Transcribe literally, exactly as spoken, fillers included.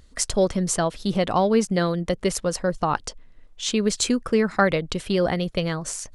Max told himself he had always known that this was her thought. She was too clear-hearted to feel anything else.